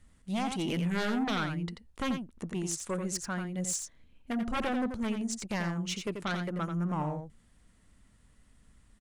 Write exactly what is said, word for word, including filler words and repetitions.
Beauty, in her own mind, thanked the beast for his kindness, and put on the plainest gown she could find among them all.